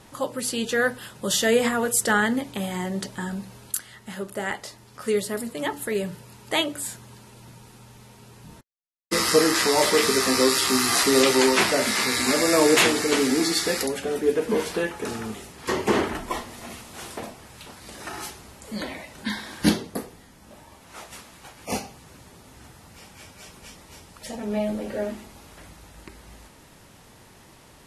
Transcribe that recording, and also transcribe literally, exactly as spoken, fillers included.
procedure. We'll show you how it's done, and um, I hope that clears everything up for you. Thanks. Footage from all sorts of different goats and see a level of effect, because you never know which one's going to be an easy stick and which is going to be a difficult stick. And there. Is that a manly grunt?